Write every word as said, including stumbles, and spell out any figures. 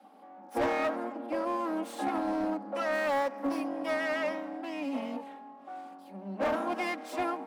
Don't you shoot that thing at me. You know that you